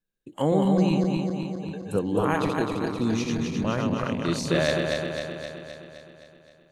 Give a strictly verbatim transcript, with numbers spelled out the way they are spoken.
Only the logical conclusion in my mind is that